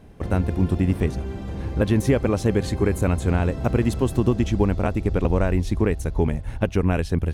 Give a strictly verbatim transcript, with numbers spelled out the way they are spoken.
Importante punto di difesa. L'Agenzia per la Cybersicurezza Nazionale ha predisposto dodici buone pratiche per lavorare in sicurezza, come aggiornare sempre